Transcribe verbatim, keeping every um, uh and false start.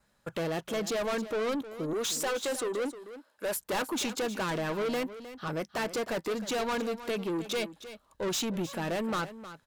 हॉटेलांतलें जेवण पळोवन खूश जावचें सोडून रस्त्याकुशीच्या गाड्यावयल्यान हांवें ताचे खातीर जेवण विकतें घेवचें अशी भिकाऱ्यान माग